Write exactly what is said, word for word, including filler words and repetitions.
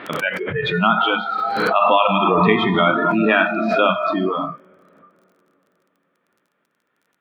effective pitcher, not just a bottom of the rotation guy, that he has the stuff to uh,